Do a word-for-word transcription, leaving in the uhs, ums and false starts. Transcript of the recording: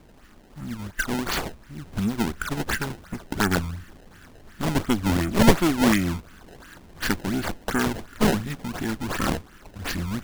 Vamos fazer, vamos fazer. Você conhece o cara? Não, nem com quem é você. Você não